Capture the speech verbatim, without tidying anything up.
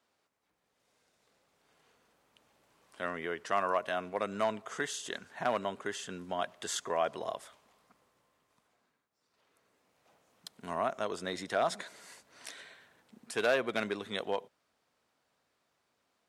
You're trying to write down what a non-Christian, how a non-Christian might describe love. All right, that was an easy task. Today we're going to be looking at what